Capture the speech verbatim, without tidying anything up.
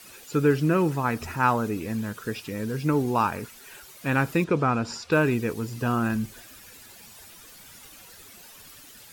So there's no vitality in their Christianity. There's no life. And I think about a study that was done